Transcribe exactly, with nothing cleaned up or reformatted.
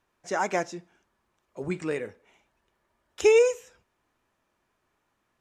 I got you. A week later. Keith?